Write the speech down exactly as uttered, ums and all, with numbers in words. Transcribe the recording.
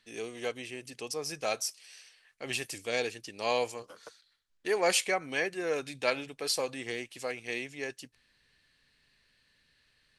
Eu já vi gente de todas as idades. Já vi gente velha, gente nova. Eu acho que a média de idade do pessoal de rave que vai em rave é tipo